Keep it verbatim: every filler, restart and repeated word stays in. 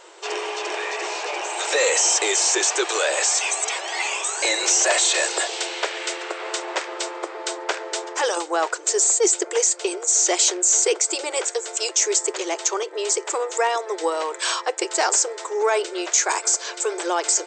This is Sister Bliss. Sister Bliss. In session. Hello and welcome to Sister Bliss in Session, sixty minutes of futuristic electronic music from around the world. I picked out some great new tracks from the likes of